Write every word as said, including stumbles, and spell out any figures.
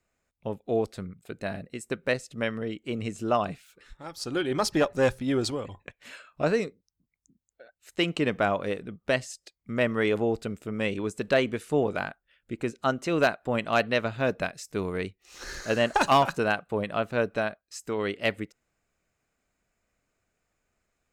of autumn for Dan. It's the best memory in his life. Absolutely. It must be up there for you as well. I think, thinking about it, the best memory of autumn for me was the day before that, because until that point, I'd never heard that story. And then after that point, I've heard that story every time.